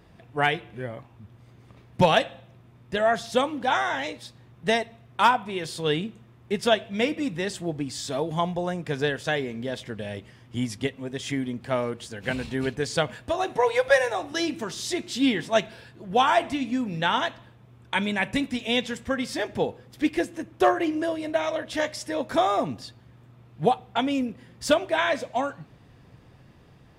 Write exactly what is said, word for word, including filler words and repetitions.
right? Yeah. But there are some guys that obviously it's like maybe this will be so humbling because they're saying yesterday he's getting with a shooting coach. They're going to do it this summer. But, like, bro, you've been in the league for six years. Like, why do you not? I mean, I think the answer is pretty simple. It's because the thirty million dollars check still comes. What? I mean, some guys aren't